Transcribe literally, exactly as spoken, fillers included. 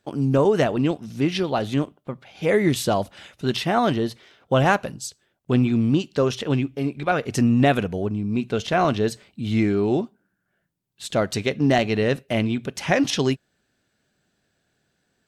don't know that, when you don't visualize, you don't prepare yourself for the challenges, what happens? When you meet those, when you, and by the way, it's inevitable when you meet those challenges, you start to get negative and you potentially